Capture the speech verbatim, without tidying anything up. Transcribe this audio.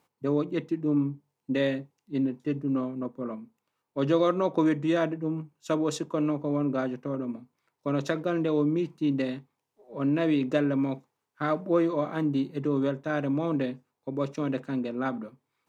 nde o ƴetti ɗum nde ina tedduno noppolom. O jogorno ko wedduyade ɗum sabu o sikkonno ko won gaajotoɗo mo. Kono caggal nde o mitti nde o nawi galle makko ha ɓooyi o andi e dow weltare mawnde ko ɓocconde kangel labɗo.